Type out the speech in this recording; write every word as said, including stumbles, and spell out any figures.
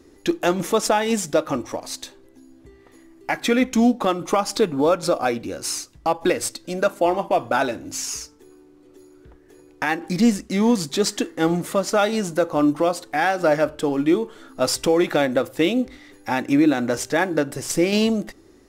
to emphasize the contrast. Actually, two contrasted words or ideas are placed in the form of a balance, and it is used just to emphasize the contrast, as I have told you, a story kind of thing, and you will understand that the same